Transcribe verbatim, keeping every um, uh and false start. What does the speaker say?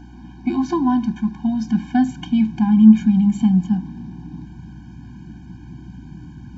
We also want to propose the first cave dining training center.